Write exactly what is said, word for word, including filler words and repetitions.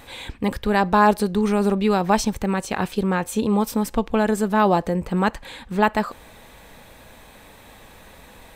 która bardzo dużo zrobiła właśnie w temacie afirmacji i mocno spopularyzowała ten temat w latach